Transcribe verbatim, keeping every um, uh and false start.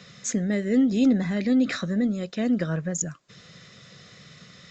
Iselmaden d yinemhalen i ixeddmen yakan deg uɣerbaz-a.